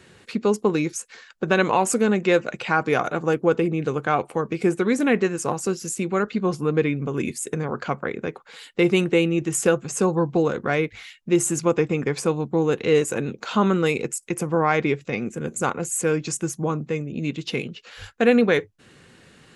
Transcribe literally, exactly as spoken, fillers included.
people's beliefs, but then I'm also going to give a caveat of like what they need to look out for, because the reason I did this also is to see what are people's limiting beliefs in their recovery. Like they think they need the silver silver bullet, right? This is what they think their silver bullet is, and commonly it's it's a variety of things, and it's not necessarily just this one thing that you need to change. But anyway,